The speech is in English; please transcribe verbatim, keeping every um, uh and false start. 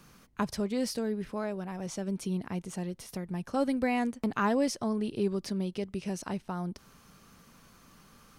I've told you the story before. When I was seventeen, I decided to start my clothing brand, and I was only able to make it because I found